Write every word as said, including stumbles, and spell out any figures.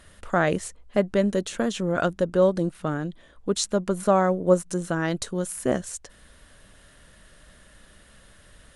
Price had been the treasurer of the building fund, which the bazaar was designed to assist.